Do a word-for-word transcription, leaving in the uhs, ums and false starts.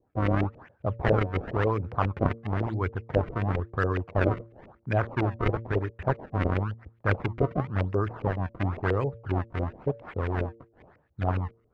a part of the flow and contact me with a customer or query code. Next is dedicated text name. That's a different number, seven two zero, three three six, so nine